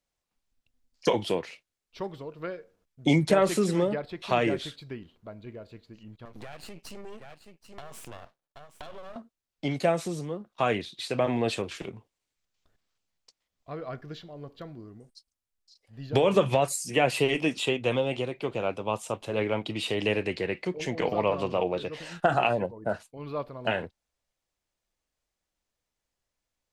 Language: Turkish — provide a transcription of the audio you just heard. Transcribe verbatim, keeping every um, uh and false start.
Çok zor. Çok zor ve İmkansız gerçekçi mı? Gerçekçi Hayır. Gerçekçi değil. Bence gerçekçi değil. İmkansız. Gerçekçi mi? Gerçekçi mi? Asla. Asla. Ama imkansız mı? Hayır. İşte ben buna çalışıyorum. Abi arkadaşım anlatacağım bu durumu. Diyeceğim Bu arada WhatsApp ya şey de şey dememe gerek yok herhalde. WhatsApp, Telegram gibi şeylere de gerek yok. Onu, çünkü onu orada anladım. da olacak. Aynen. Onu zaten anladım. Aynen.